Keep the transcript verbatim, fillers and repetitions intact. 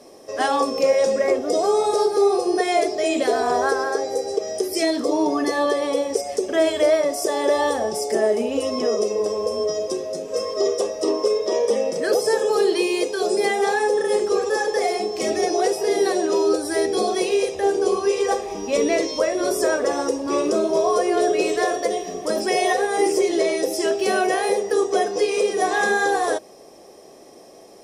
Aunque pregunto me dirás si alguna vez regresarás, cariño. Los arbolitos me harán recordarte, que demuestren la luz de todita tu vida, y en el pueblo sabrán, no, no voy a olvidarte, pues verán el silencio que habrá en tu partida.